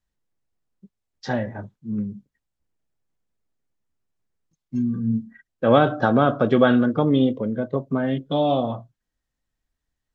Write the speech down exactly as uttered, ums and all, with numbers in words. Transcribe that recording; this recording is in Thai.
ใช่ครับอืม อืมอืมแต่ว่าถามว่าปัจจุบันมันก็มีผลกระทบไหมก็